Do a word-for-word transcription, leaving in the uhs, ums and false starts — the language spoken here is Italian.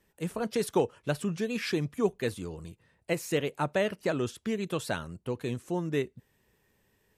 E Francesco la suggerisce in più occasioni: essere aperti allo Spirito Santo che infonde